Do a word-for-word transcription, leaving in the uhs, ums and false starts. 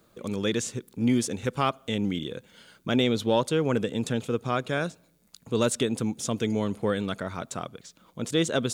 on the latest hip news in hip-hop and media. My name is Walter, one of the interns for the podcast, but let's get into something more important like our hot topics. On today's episode,